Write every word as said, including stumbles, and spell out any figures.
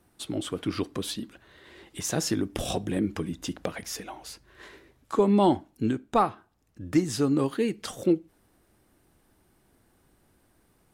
soit toujours possible. Et ça, c'est le problème politique par excellence. Comment ne pas déshonorer, tromper